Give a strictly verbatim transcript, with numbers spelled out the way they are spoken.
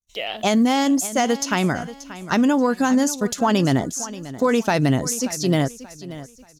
Yeah. And then and set, then a timer. set a timer. I'm going to work on this for twenty minutes, forty-five minutes, sixty minutes.